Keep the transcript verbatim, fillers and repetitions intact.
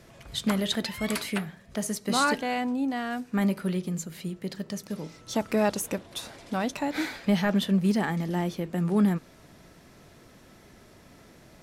Schnelle Schritte vor der Tür. Das ist bestimmt... Morgen, Nina. Meine Kollegin Sophie betritt das Büro. Ich habe gehört, es gibt Neuigkeiten. Wir haben schon wieder eine Leiche beim Wohnheim.